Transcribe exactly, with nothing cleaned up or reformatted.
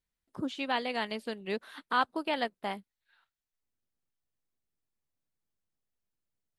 खुशी वाले गाने सुन रही हूँ। आपको क्या लगता है?